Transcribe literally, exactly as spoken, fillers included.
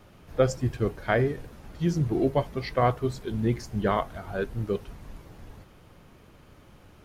dass die Türkei diesen Beobachterstatus im nächsten Jahr erhalten wird.